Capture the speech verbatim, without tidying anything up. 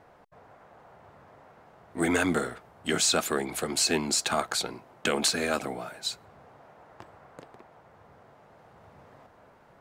Remember, you're suffering from sin's toxin. Don't say otherwise.